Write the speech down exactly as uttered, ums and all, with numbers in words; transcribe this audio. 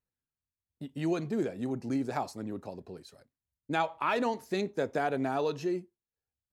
you wouldn't do that. You would leave the house and then you would call the police, right? Now, I don't think that that analogy